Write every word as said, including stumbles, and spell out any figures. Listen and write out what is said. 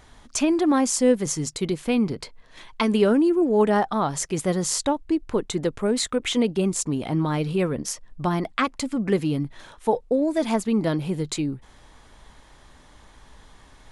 tender my services to defend it, and the only reward I ask is that a stop be put to the proscription against me and my adherents by an act of oblivion for all that has been done hitherto.